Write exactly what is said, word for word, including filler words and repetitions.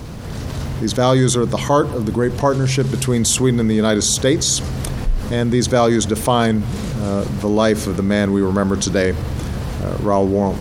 These values are at the heart of the great partnership between Sweden and the United States, and these values define uh, the life of the man we remember today, uh, Raoul Warrant.